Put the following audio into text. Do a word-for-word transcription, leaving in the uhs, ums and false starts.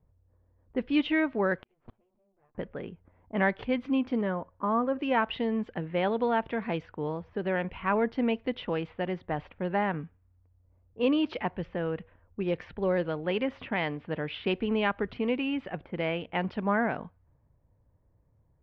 The future of work is changing rapidly, and our kids need to know all of the options available after high school so they're empowered to make the choice that is best for them. In each episode, we explore the latest trends that are shaping the opportunities of today and tomorrow.